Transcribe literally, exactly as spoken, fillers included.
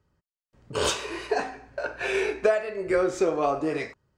That didn't go so well, did it?